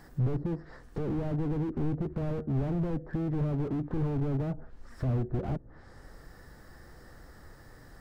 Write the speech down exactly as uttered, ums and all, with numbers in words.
Basis, तो ये आ जाएगा भी ए की पावर वन बाई थ्री जो है वो इक्वल हो जाएगा फाइव के।